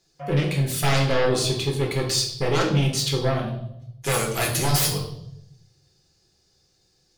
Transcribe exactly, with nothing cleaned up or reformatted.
And it can find all the certificates that it needs to run. The ideal flow.